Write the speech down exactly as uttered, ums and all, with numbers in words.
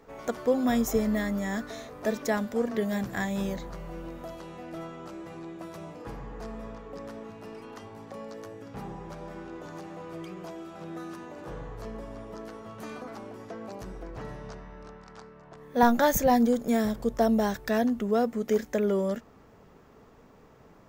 tepung maizenanya tercampur dengan air. Langkah selanjutnya, aku tambahkan dua butir telur.